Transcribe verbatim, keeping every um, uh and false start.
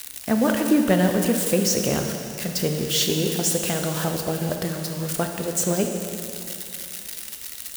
"And what have you been at with your face again?" continued she, as the candle held by that damsel reflected its light.